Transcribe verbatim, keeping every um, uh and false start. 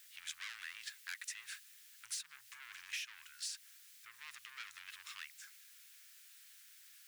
He was well-made, active, and somewhat broad in the shoulders, but rather below the middle height.